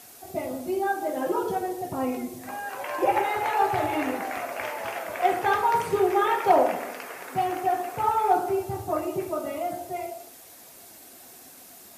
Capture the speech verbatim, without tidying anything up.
Perdidas de la lucha en este país. Y en eso lo tenemos. Estamos sumando desde todos los tintes políticos de este